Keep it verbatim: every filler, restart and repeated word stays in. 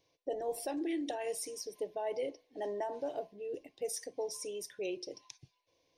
The Northumbrian diocese was divided and a number of new episcopal sees created.